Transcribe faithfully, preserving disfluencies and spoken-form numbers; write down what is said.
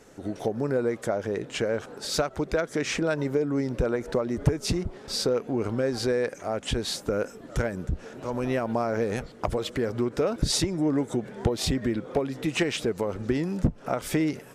Cu comunele care cer, s-ar putea că și la nivelul intelectualității să urmeze acest trend. România mare a fost pierdută. Singurul lucru posibil, politicește vorbind, ar fi